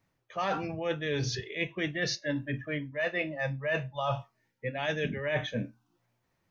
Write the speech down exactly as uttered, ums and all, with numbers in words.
Cottonwood is equidistant between Redding and Red Bluff in either direction.